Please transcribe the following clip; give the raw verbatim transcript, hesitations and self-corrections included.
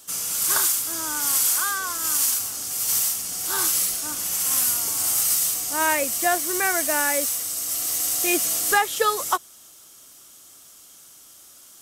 Alright, just remember guys, stay special.